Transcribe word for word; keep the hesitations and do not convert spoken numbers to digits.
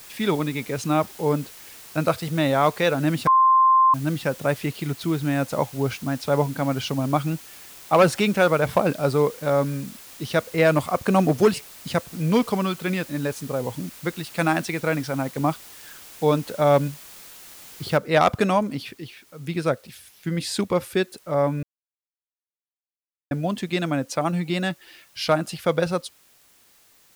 viele Hunde gegessen habe. Und dann dachte ich mir, ja, okay, dann nehme ich, dann nehme ich halt drei, vier Kilo zu, ist mir jetzt auch wurscht. In zwei Wochen kann man das schon mal machen. Aber das Gegenteil war der Fall. Also ähm, ich habe eher noch abgenommen, obwohl ich, ich habe null Komma null trainiert in den letzten drei Wochen. Wirklich keine einzige Trainingseinheit gemacht. Und ähm, ich habe eher abgenommen. Ich, ich, wie gesagt, ich fühle mich super fit. Ähm, meine Mundhygiene, meine Zahnhygiene scheint sich verbessert